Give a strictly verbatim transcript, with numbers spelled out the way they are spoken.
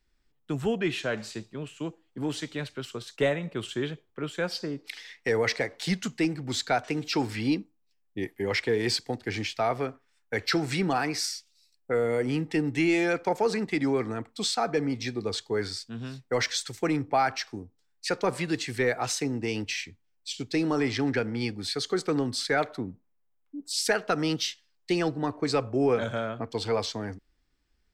Então, vou deixar de ser quem eu sou e vou ser quem as pessoas querem que eu seja para eu ser aceito. É, eu acho que aqui tu tem que buscar, tem que te ouvir. Eu acho que é esse ponto que a gente estava. É te ouvir mais uh, e entender a tua voz interior, né? Porque tu sabe a medida das coisas. Uhum. Eu acho que se tu for empático, se a tua vida tiver ascendente, se tu tem uma legião de amigos, se as coisas estão dando certo, certamente tem alguma coisa boa uhum. nas tuas relações.